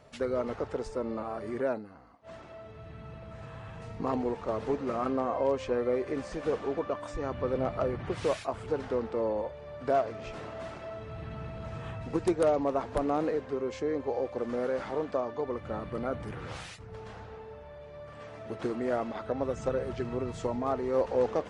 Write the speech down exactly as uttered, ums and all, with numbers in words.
deegaano ka tirsan Hiiraan maamulka Puntland oo sheegay in sida ugu dhaqsiyaha badan ay ku soo afdar doonto Daesh guddiga madax bannaan ee doorashooyinka oo kormeeray xarunta gobolka Banaadir gudoomiyaha maxkamadda sare ee Jamhuuriyadda Soomaaliya oo ka